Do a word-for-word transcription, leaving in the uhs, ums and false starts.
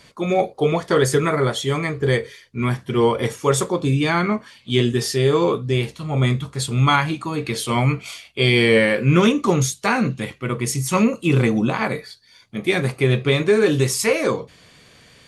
cómo, cómo establecer una relación entre nuestro esfuerzo cotidiano y el deseo de estos momentos que son mágicos y que son eh, no inconstantes, pero que sí son irregulares. ¿Me entiendes? Que depende del deseo.